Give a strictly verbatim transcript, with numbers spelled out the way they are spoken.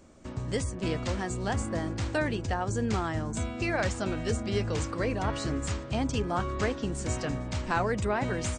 This vehicle has less than thirty thousand miles. Here are some of this vehicle's great options: anti-lock braking system, power driver's